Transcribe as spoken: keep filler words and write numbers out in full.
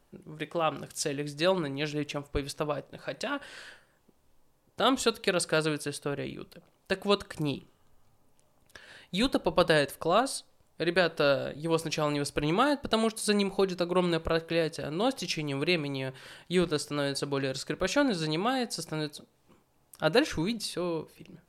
в рекламных целях сделано, нежели чем в повествовательных. Хотя там все-таки рассказывается история Юты. Так вот, к ней. Юта попадает в класс. Ребята его сначала не воспринимают, потому что за ним ходит огромное проклятие, но с течением времени Юта становится более раскрепощенной, занимается, становится... А дальше увидите все в фильме.